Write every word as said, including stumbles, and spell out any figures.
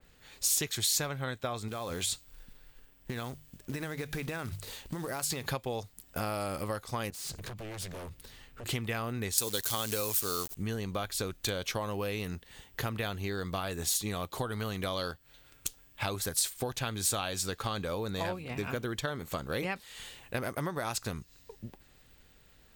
six or seven hundred thousand dollars, you know, they never get paid down. I remember asking a couple uh, of our clients a couple years ago who came down. They sold their condo for a million bucks out uh, Toronto way, and come down here and buy this, you know, a quarter million dollar house that's four times the size of their condo, and they oh, have yeah. they've got the retirement fund, right? Yep. And I, I remember asking them,